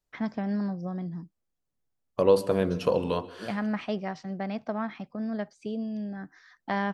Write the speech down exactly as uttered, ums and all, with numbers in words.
احنا كمان منظمينها. خلاص تمام ان شاء الله. دي اهم حاجة عشان البنات طبعا هيكونوا لابسين